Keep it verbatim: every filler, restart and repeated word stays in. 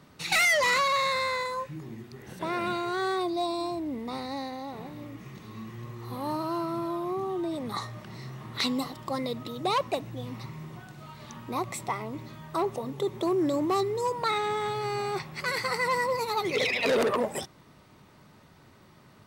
Hello! Silent night. Holy no. I'm not gonna do that again. Next time, I'm going to do Numa Numa.